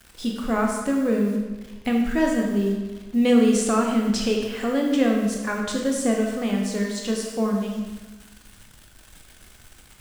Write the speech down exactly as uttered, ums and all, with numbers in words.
He crossed the room, and presently Milly saw him take Helen Jones out to the set of lancers just forming.